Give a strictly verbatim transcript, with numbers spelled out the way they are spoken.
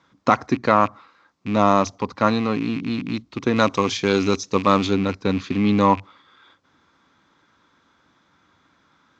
taktyka na spotkanie, no i, i, i tutaj na to się zdecydowałem, że jednak ten Firmino